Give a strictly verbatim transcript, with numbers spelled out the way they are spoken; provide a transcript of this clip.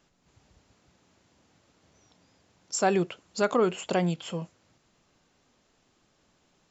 салют закрой эту страницу